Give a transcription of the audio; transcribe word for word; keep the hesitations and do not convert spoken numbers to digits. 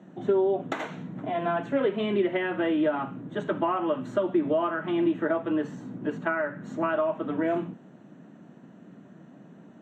tool, and uh, it's really handy to have a uh, just a bottle of soapy water handy for helping this this tire slide off of the rim.